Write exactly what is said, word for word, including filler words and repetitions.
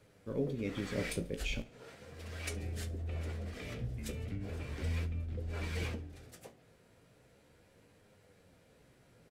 for all the edges of the bed shop.